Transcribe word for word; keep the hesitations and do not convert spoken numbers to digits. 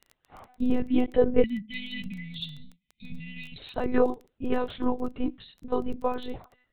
Hi havia també detalls en gris, en el selló i els logotips del dipòsit.